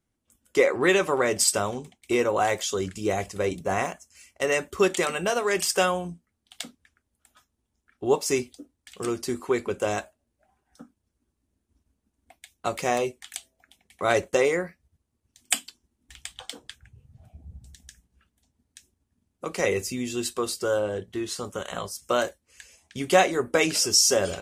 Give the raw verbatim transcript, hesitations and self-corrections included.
get rid of a redstone, it'll actually deactivate that. And then put down another redstone. Whoopsie. We're a little too quick with that. Okay. Right there. Okay, it's usually supposed to do something else. But you got your bases set up.